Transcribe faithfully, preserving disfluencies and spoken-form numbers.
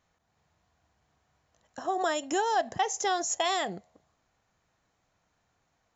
oh my god bastion сен